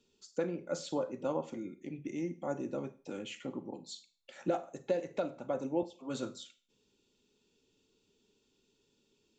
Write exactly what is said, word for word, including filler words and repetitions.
بس تاني اسوأ اداره في الام بي اي بعد اداره آه، شيكاغو بولز. لا التالتة بعد الوولز والويزردز.